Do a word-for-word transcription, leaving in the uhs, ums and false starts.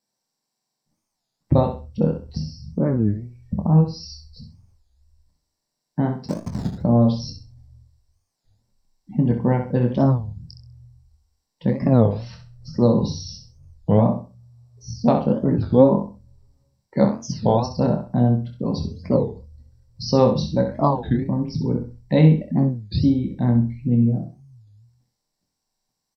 budget very fast, and of course in the graph edit down the curve slows or started really slow, gets faster and goes with slow. So select all keyframes with A and P and linear.